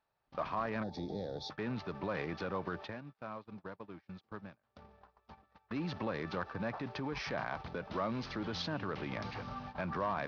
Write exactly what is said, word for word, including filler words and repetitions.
The high-energy air spins the blades at over ten thousand revolutions per minute. These blades are connected to a shaft that runs through the center of the engine and drives